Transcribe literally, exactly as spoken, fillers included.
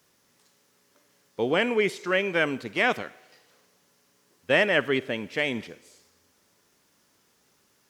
But when we string them together, then everything changes.